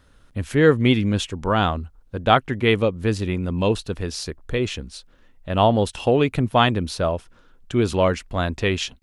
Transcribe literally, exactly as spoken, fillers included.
In fear of meeting Mister Brown, the doctor gave up visiting the most of his sick patients and almost wholly confined himself to his large plantation.